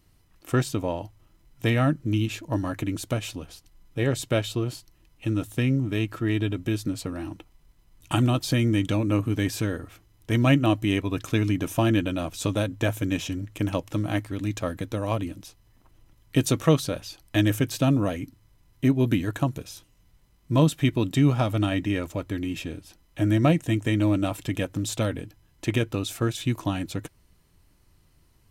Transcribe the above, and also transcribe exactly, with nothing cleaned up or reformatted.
First of all, they aren't niche or marketing specialists. They are specialists in the thing they created a business around. I'm not saying they don't know who they serve. They might not be able to clearly define it enough so that definition can help them accurately target their audience. It's a process, and if it's done right, it will be your compass. Most people do have an idea of what their niche is, and they might think they know enough to get them started, to get those first few clients or